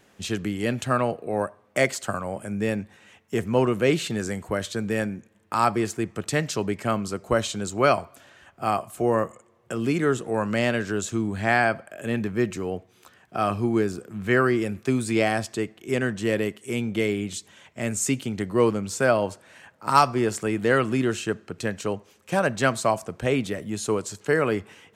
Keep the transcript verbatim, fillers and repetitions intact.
It should be internal or external. And then if motivation is in question, then obviously potential becomes a question as well. Uh, for leaders or managers who have an individual uh, who is very enthusiastic, energetic, engaged, and seeking to grow themselves, obviously their leadership potential kind of jumps off the page at you. So it's fairly